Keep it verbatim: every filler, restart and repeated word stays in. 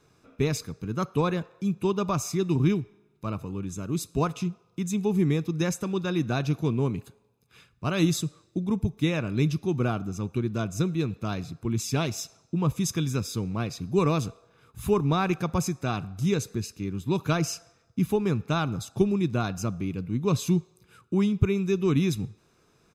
pesca predatória em toda a bacia do rio, para valorizar o esporte e desenvolvimento desta modalidade econômica. Para isso, o grupo quer, além de cobrar das autoridades ambientais e policiais uma fiscalização mais rigorosa, formar e capacitar guias pesqueiros locais e fomentar nas comunidades à beira do Iguaçu o empreendedorismo,